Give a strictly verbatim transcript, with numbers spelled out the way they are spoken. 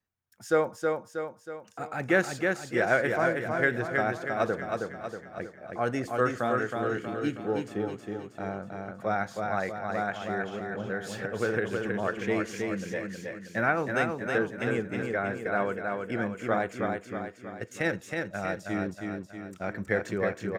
So so so so I I guess I guess, yeah, if I if I compare this class to other other other like, are these first rounders really equal to uh, a class like last year when when there's where there's a Jamar Chase in the mix? And I don't think that there's any of these guys that I would I would even try to attempt uh, to uh, compare to like to